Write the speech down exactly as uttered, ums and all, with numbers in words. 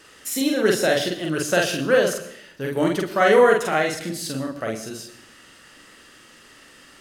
see the recession and recession risk, they're going to prioritize consumer prices